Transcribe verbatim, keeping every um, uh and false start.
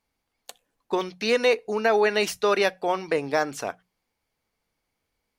Contiene una buena historia con venganza.